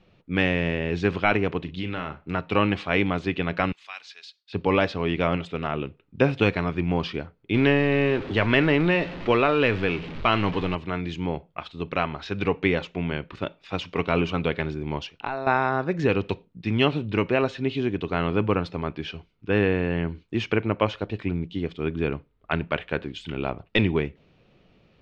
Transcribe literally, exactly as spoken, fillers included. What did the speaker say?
με ζευγάρια από την Κίνα να τρώνε φαΐ μαζί και να κάνουν φάρσες σε πολλά εισαγωγικά ο ένας τον άλλον. Δεν θα το έκανα δημόσια. Είναι, για μένα είναι πολλά level πάνω από τον αυνανισμό αυτό το πράγμα. Σε ντροπή, ας πούμε, που θα, θα σου προκαλούσε αν το έκανες δημόσια. Αλλά δεν ξέρω, το, τη νιώθω την ντροπή, αλλά συνεχίζω και το κάνω. Δεν μπορώ να σταματήσω. Δεν... Ίσως πρέπει να πάω σε κάποια κλινική γι' αυτό, δεν ξέρω αν υπάρχει κάτι στην Ελλάδα. Anyway.